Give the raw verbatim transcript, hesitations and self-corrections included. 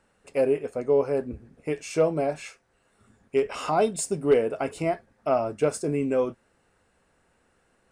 Edit, if I go ahead and hit show mesh, it hides the grid. I can't uh, adjust any node.